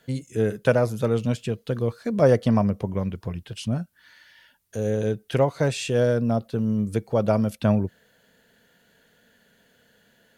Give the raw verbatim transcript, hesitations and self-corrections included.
I teraz w zależności od tego chyba jakie mamy poglądy polityczne, trochę się na tym wykładamy w tę lub